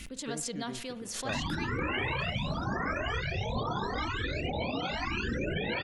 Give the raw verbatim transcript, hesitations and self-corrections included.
Which of us did not feel his flesh creep?